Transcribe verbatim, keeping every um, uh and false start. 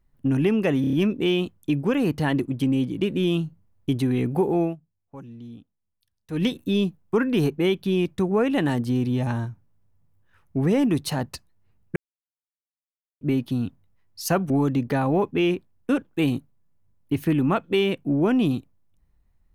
no limgal yimɓe e gure hitande ujineje ɗiɗi e joweego'o holli. To liƴƴi ɓurdi heɓeeki to woyla Najeriya. Weendu Chad ɗo heɓeeki sabu woodi gaawoɓe ɗuɗɓe ɓe filu maɓɓe woni